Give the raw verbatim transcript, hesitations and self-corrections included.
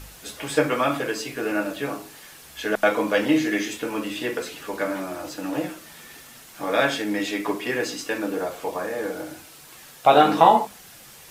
Tout simplement fait le cycle de la nature. Je l'ai accompagné, je l'ai juste modifié parce qu'il faut quand même se nourrir. Voilà, mais j'ai copié le système de la forêt. Euh, Pas d'intrants ?